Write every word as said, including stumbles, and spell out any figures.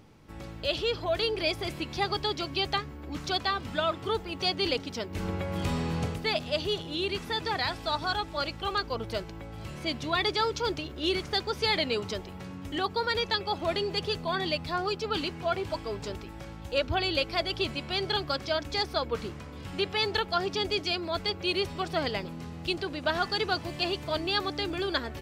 एही होर्डिंग रे से शिक्षागत योग्यता, उच्चता, ब्लड ग्रुप इत्यादि लिखिछंती। से एही ई रिक्शा द्वारा शहर परिक्रमा करूछंती। से जुआडे जाउछंती ई रिक्शा को सियाडे नेउछंती। लोक माने तांको होर्डिंग देखि कोन लेखा होइछि बोली पढी पकाउछंती। एभली लेखा देखि दीपेंद्रक चर्चा सबुठी। दीपेंद्र कहिछंती जे मते तीस वर्ष हेलानी, किंतु विवाह करबाकू केही कन्या मते मिलु नाहंती।